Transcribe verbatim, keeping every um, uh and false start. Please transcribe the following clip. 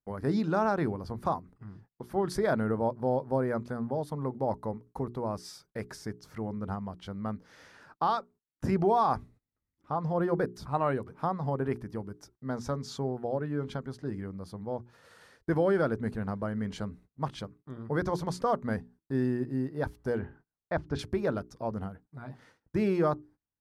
Och jag gillar Areola som fan. Mm. Och får väl se nu då vad, vad, vad det egentligen var som låg bakom Courtois exit från den här matchen. Men ah, Thibaut, han har det jobbigt. Han har det jobbigt. Han har det riktigt jobbigt. Men sen så var det ju en Champions League-runda som var... Det var ju väldigt mycket den här Bayern München-matchen. Mm. Och vet du vad som har stört mig i, i efter, efterspelet av den här? Nej. Det är ju att